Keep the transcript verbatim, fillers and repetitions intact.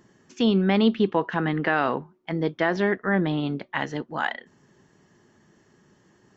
seen many people come and go, and the desert remained as it was.